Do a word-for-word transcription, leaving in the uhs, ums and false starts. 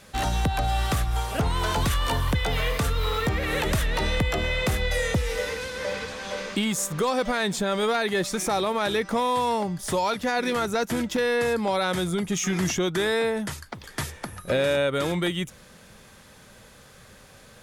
ایستگاه پنجشنبه برگشته. سلام علیکم. سوال کردیم ازتون که ماه رمضان که شروع شده بهمون بگید